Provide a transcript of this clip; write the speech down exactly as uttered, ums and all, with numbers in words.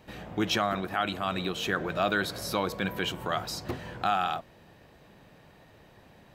with John, with Howdy Honda. You'll share it with others because it's always beneficial for us. Uh,